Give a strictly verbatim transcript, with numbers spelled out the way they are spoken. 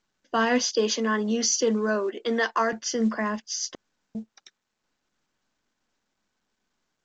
fire station on Euston Road in the arts and crafts style.